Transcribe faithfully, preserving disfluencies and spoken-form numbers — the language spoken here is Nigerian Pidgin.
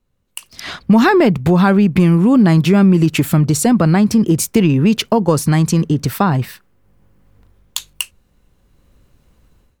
Muhammad Buhari bin rule Nigerian military from December nineteen eighty-three reach August nineteen eighty-five.